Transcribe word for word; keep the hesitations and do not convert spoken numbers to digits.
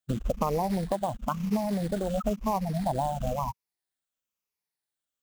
แต่ตอนแรกมึงก็บอกป่ะแม่มึงก็ดูไม่ค่อยชอบมันตั้งแต่แรกแล้วอะ